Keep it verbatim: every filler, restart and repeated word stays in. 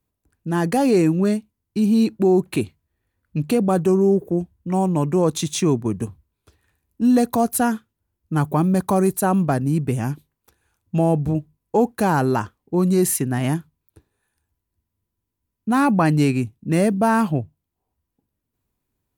na agaghị enwe ihe ịkpa oke nke gbadoro ụkwụ n'ọnọdụ ọchịchị obodo, nlekọta nakwa mmekọrịta mba na ibe ha, ma ọ bụ oke ala onye si na ya, n'agbanyeghị na ebe ahụ